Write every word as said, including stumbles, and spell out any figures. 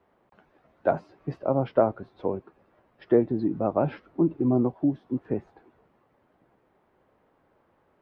Das ist aber starkes Zeug, stellte sie überrascht und immer noch hustend fest.